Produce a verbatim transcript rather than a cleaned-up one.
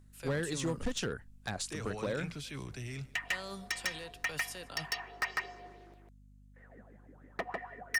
Where is your pitcher? Asked the bricklayer. Inklusive det hele. Bad, toilet, børste tænder.